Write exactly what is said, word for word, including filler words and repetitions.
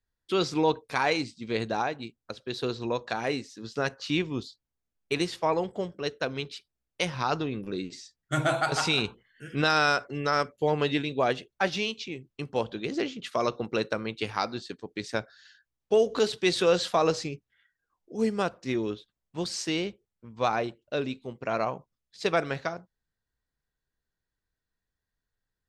pessoas locais de verdade, as pessoas locais, os nativos, eles falam completamente errado o inglês. Assim, na, na forma de linguagem. A gente, em português, a gente fala completamente errado, se for pensar. Poucas pessoas falam assim, oi, Matheus, você vai ali comprar algo? Você vai no mercado?